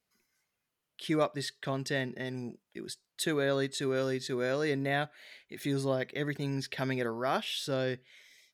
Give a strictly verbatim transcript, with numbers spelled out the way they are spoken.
queue up this content, and it was too early, too early, too early, and now it feels like everything's coming at a rush. So